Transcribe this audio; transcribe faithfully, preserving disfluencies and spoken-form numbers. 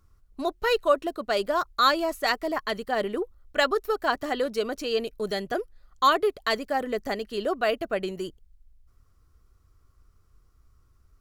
ముప్పై కోట్లకు పైగా ఆయా శాఖల అధికారులు ప్రభుత్వ ఖాతాలో జమ చేయని ఉదంతం, ఆడిట్ అధికారుల తనిఖీలో బయటపడింది.